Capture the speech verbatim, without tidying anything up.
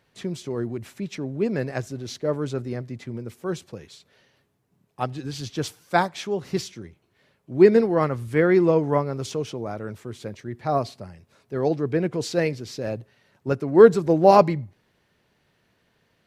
tomb story would feature women as the discoverers of the empty tomb in the first place. I'm, this is just factual history. Women were on a very low rung on the social ladder in first century Palestine. Their old rabbinical sayings have said, "Let the words of the law be